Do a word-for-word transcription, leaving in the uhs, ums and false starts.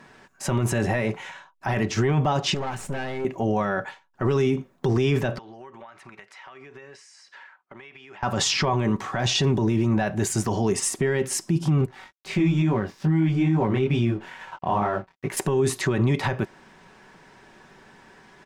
Someone says, hey, I had a dream about you last night, or I really believe that the Lord wants me to tell you this. Or maybe you have a strong impression believing that this is the Holy Spirit speaking to you or through you, or maybe you are exposed to a new type of